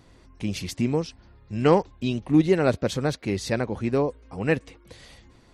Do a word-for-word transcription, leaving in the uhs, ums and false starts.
que insistimos, no incluyen a las personas que se han acogido a un ERTE.